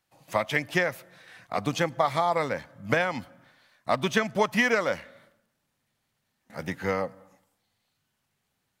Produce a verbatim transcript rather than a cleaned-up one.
facem chef, aducem paharele, bem, aducem potirele. Adică